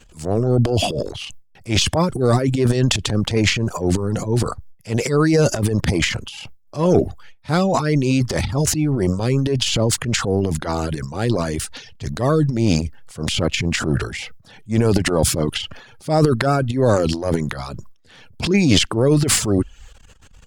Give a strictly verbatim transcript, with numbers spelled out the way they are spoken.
vulnerable holes, a spot where I give in to temptation over and over, an area of impatience. Oh, how I need the healthy, reminded self-control of God in my life to guard me from such intruders. You know the drill, folks. Father God, you are a loving God. Please grow the fruit